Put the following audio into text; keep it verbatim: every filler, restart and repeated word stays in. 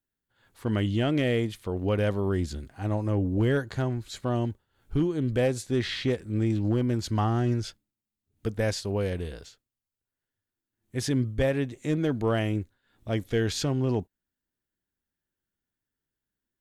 from a young age for whatever reason. I don't know where it comes from, who embeds this shit in these women's minds, but that's the way it is. It's embedded in their brain like there's some little